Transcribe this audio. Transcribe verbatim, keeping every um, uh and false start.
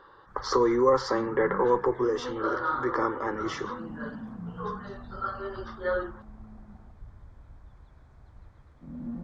So you are saying that overpopulation will become an issue.